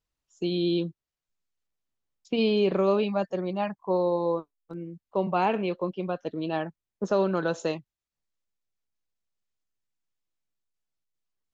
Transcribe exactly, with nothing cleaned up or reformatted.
Sí, sí, Robin va a terminar con, con Barney o con quién va a terminar. Eso aún no lo sé.